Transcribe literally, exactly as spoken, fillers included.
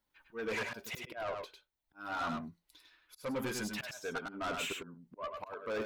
where they have to take out um, some of his intestine. I'm not sure what part, but